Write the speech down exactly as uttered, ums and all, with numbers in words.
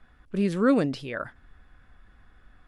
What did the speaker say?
But he's ruined here.